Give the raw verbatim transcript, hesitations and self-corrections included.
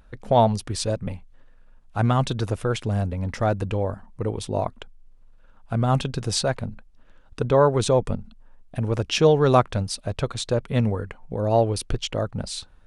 Qualms beset me. I mounted to the first landing and tried the door, but it was locked. I mounted to the second. The door was open, and with a chill reluctance I took a step inward, where all was pitch darkness.